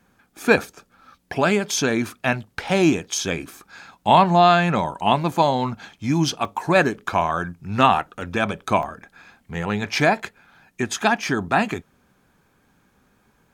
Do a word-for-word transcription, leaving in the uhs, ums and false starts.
Fifth, play it safe and pay it safe. Online or on the phone, use a credit card, not a debit card. Mailing a check? It's got your bank account.